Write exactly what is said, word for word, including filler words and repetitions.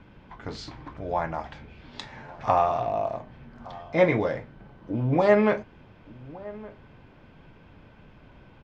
because why not? Uh, anyway, when when